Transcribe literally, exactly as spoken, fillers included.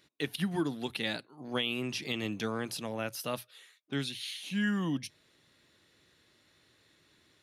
if you were to look at range and endurance and all that stuff, there's a huge